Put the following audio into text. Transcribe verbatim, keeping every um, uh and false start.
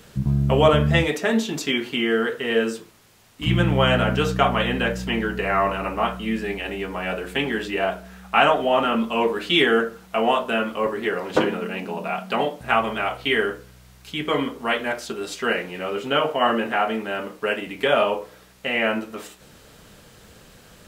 And what I'm paying attention to here is even when I've just got my index finger down and I'm not using any of my other fingers yet, I don't want them over here, I want them over here. Let me show you another angle of that. Don't have them out here, keep them right next to the string. You know, there's no harm in having them ready to go, and the